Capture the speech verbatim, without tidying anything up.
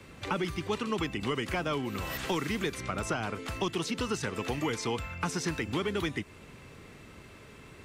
a veinticuatro noventa y nueve cada uno. O riblets para asar o trocitos de cerdo con hueso a sesenta y nueve noventa y nueve.